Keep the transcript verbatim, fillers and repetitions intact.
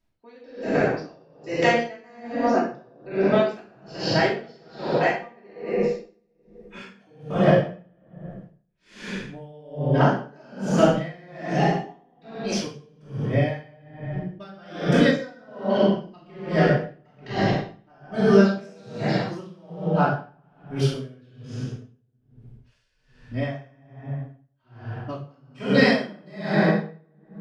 こういう時だからこそ、絶対に中山さんとウルフマンクさんの話はしないようにしましょう。大本命です。ほんまや。もう、なんなんすかね。本当にちょっとね。まあまあ、とりあえず、あの、明けおめや。はい。おめでとうございます。今年も、はい。よろしくお願いします。ね。はい。まあ、去年ね、